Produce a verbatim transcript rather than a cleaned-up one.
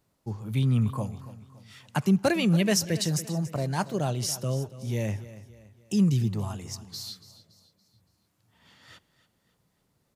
výnimkou. A tým prvým nebezpečenstvom pre naturalistov je individualizmus.